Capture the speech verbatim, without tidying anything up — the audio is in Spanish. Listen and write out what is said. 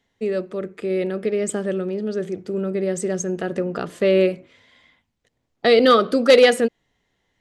sido porque no querías hacer lo mismo, es decir, tú no querías ir a sentarte a un café. Eh, no, tú querías